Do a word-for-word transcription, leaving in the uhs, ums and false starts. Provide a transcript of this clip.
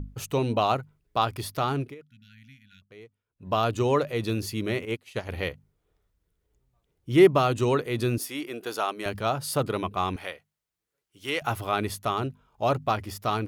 स्टोनबार पाकिस्तान के कबायली इलाक़े बाजोड़ एजेंसी में एक शहर है। ये बाजोड़ एजेंसी इंतज़ामिया का सदर मक़ाम है। ये अफ़ग़ानिस्तान और पाकिस्तान